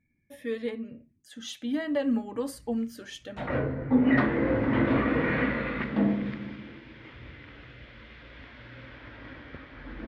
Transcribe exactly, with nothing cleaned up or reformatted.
für den zu spielenden Modus umzustimmen.